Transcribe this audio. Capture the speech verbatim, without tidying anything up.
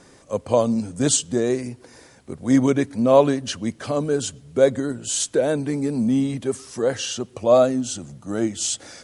upon this day, but we would acknowledge we come as beggars standing in need of fresh supplies of grace